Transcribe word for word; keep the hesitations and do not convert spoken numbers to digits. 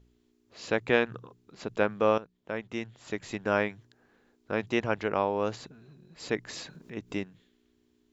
second September nineteen sixty nine nineteen hundred hours six eighteen